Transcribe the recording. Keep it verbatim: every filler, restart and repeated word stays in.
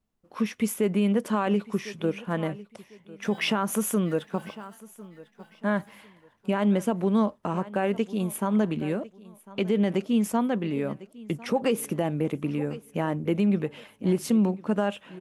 kuş pislediğinde talih kuşudur. Hani çok şanslısındır. Kafa... Heh. Yani mesela bunu Hakkari'deki insan da biliyor. Edirne'deki insan da biliyor. E, Çok eskiden beri biliyor. Yani dediğim gibi iletişim bu kadar